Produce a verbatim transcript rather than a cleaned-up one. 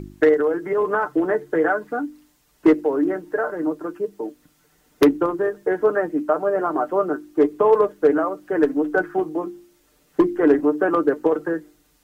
pero él vio una, una esperanza que podía entrar en otro equipo. Entonces eso necesitamos en el Amazonas, que todos los pelados que les gusta el fútbol, sí, que les gusten los deportes,